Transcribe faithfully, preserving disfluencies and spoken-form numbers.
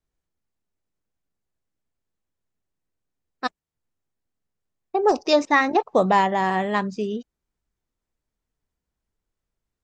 À, thế mục tiêu xa nhất của bà là làm gì?